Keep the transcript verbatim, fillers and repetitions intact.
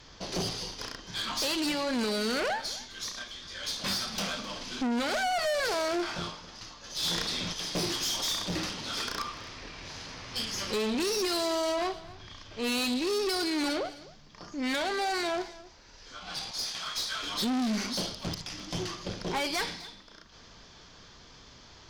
Elio, non. Non, non, non. Elio. Elio, non. Non, non, non. Mmh. Allez, viens.